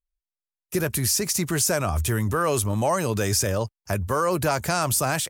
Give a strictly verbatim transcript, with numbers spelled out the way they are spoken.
Get up to sixty percent off during Burrow's Memorial Day sale at burrow.com slash